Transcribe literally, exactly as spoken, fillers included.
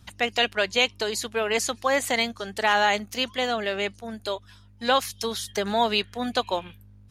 respecto al proyecto y su progreso puede ser encontrada en doble u doble u doble u punto loftus the movie punto com.